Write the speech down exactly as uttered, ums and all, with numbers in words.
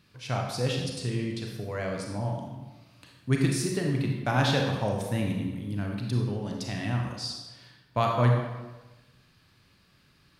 sharp sessions, two to four hours long. We could sit there and we could bash out the whole thing, and you know, we could do it all in ten hours. But by